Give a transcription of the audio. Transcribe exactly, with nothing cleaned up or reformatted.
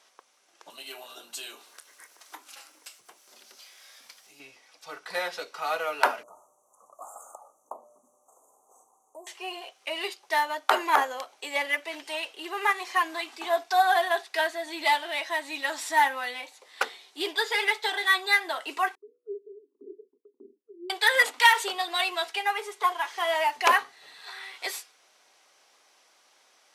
Let me get one of them too. ¿Y por qué esa cara larga? Es que él estaba tomado y de repente iba manejando y tiró todas las casas y las rejas y los árboles. Y entonces lo estoy regañando. ¿Y por qué? Entonces casi nos morimos. ¿Qué no ves esta rajada de acá? Es...